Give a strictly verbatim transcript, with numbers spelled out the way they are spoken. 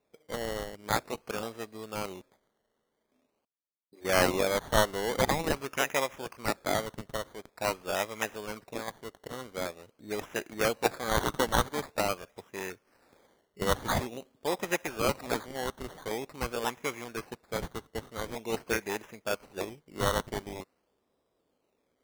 é, mata-transa do Naruto. E aí ela falou, eu não lembro quem que ela falou que matava, quem que ela falou que casava, mas eu lembro quem ela falou que transava. E, eu, e é o personagem que eu mais gostava, porque eu assisti um, poucos episódios, mas um ou outro solto, mas eu lembro que eu vi um desses episódios com esse personagem, eu gostei dele, simpatizei, e era aquele